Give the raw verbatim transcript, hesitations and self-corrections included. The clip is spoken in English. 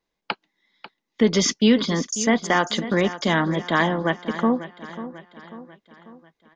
The disputant sets out to break down the dialectical